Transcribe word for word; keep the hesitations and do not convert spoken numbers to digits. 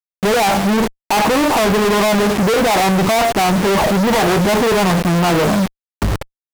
اخیر افراد تازه به دوران رسیده در آمریکا هستند که خوبی و قدرت ایران اطمینان ندارند.